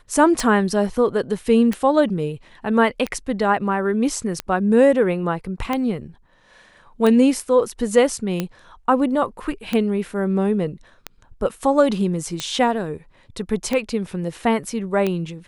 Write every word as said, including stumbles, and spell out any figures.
Sometimes I thought that the fiend followed me and might expedite my remissness by murdering my companion. When these thoughts possessed me, I would not quit Henry for a moment, but followed him as his shadow, to protect him from the fancied rage of